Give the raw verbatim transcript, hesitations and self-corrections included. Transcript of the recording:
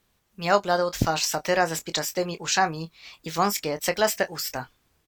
"Miał bladą twarz satyra ze spiczastymi uszami i wąskie, ceglaste usta."